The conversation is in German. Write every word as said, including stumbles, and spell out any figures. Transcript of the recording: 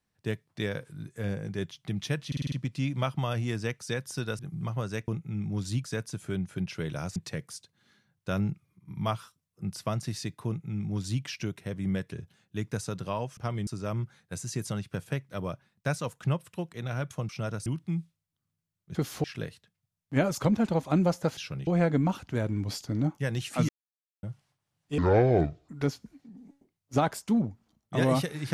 der, der, äh, der, dem ChatGPT, mach mal hier sechs Sätze, das, mach mal sechs Sekunden Musiksätze für, für einen Trailer, hast einen Text. Dann mach ein zwanzig Sekunden Musikstück Heavy Metal. Leg das da drauf, paar Minuten zusammen. Das ist jetzt noch nicht perfekt, aber das auf Knopfdruck innerhalb von Schneiders Minuten ist Bevor, schlecht. Ja, es kommt halt darauf an, was da schon vorher gemacht werden musste. Ne? Ja, nicht viel. Also, ja. Das sagst du. Aber ja, ich, ich